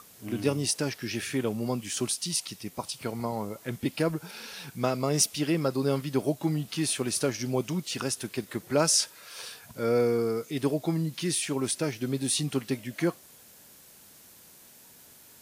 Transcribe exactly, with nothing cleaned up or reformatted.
Le mmh. dernier stage que j'ai fait là au moment du solstice, qui était particulièrement euh, impeccable, m'a, m'a inspiré, m'a donné envie de recommuniquer sur les stages du mois d'août. Il reste quelques places euh, et de recommuniquer sur le stage de médecine Toltec du cœur